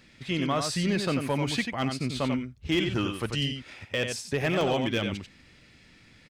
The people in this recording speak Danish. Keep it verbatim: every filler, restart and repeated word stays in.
Det er egentlig meget sigende sådan for musikbranchen som helhed, fordi at det handler jo om i der